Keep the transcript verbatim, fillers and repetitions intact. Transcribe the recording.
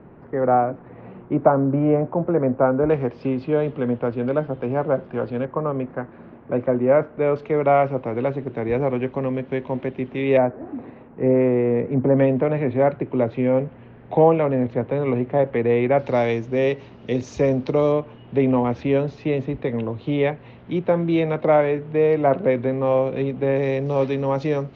quebradas, y también complementando el ejercicio de implementación de la estrategia de reactivación económica, la Alcaldía de Dos Quebradas, a través de la Secretaría de Desarrollo Económico y Competitividad, eh, implementa un ejercicio de articulación con la Universidad Tecnológica de Pereira a través del Centro de Innovación, Ciencia y Tecnología, y también a través de la red de nodos de, de, de innovación